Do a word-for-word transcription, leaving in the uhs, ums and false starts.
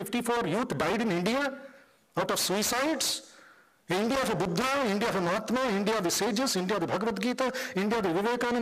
fifty-four youth died in India out of suicides. India of Buddha, India of Mahatma, India of the sages, India of the Bhagavad Gita, India of the Vivekananda.